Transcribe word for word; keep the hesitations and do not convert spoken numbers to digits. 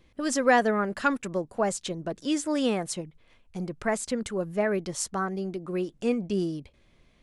It was a rather uncomfortable question, but easily answered, and depressed him to a very desponding degree indeed.